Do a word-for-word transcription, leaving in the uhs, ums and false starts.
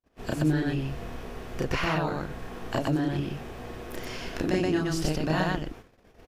of money, the power of money. But make no mistake about it,